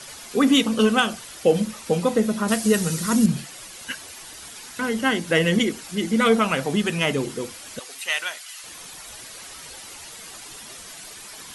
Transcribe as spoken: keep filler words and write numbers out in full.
อุ้ยพี่บังเอิญมากผมผมก็เป็นสภานักเรียนเหมือนกันใช่ใช่ไหนไหนพี่พี่พี่เล่าให้ฟังหน่อยของพี่เป็นไงเดี๋ยวเดี๋ยวเดี๋ยวผมแชร์ด้วย